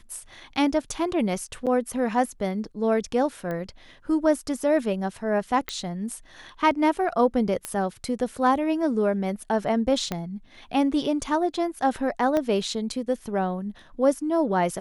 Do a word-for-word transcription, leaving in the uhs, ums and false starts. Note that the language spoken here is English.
gifts, and of tenderness towards her husband, Lord Guilford, who was deserving of her affections, had never opened itself to the flattering allurements of ambition, and the intelligence of her elevation to the throne was nowise